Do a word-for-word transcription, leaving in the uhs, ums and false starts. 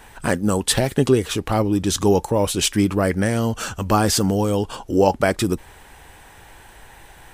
I know technically I should probably just go across the street right now, buy some oil, walk back to the